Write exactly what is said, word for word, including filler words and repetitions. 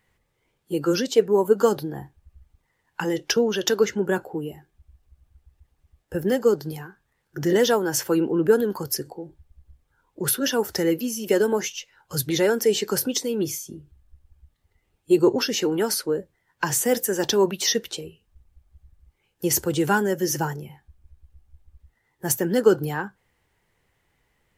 Jego życie było wygodne, ale czuł, że czegoś mu brakuje. Pewnego dnia, gdy leżał na swoim ulubionym kocyku, usłyszał w telewizji wiadomość o zbliżającej się kosmicznej misji. Jego uszy się uniosły, a serce zaczęło bić szybciej. Niespodziewane wyzwanie. Następnego dnia